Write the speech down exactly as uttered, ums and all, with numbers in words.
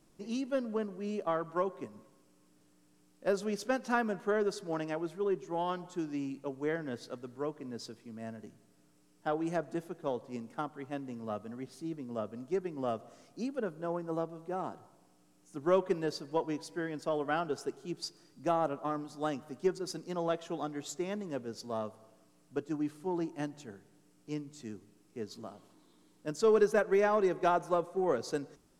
even when we are broken. As we spent time in prayer this morning, I was really drawn to the awareness of the brokenness of humanity. How we have difficulty in comprehending love and receiving love and giving love, even of knowing the love of God. It's the brokenness of what we experience all around us that keeps God at arm's length. It gives us an intellectual understanding of His love, but do we fully enter into His love? And so it is that reality of God's love for us. And